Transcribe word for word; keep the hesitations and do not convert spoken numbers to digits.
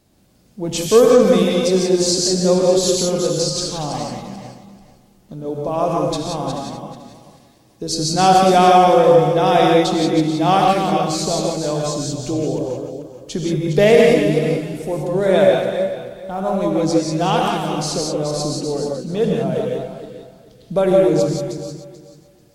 which further means it is a no disturbance time, a no bother time. This is not the hour of night to be knocking on someone else's door, to be begging for bread. Not only was he knocking on someone else's door at midnight, but he was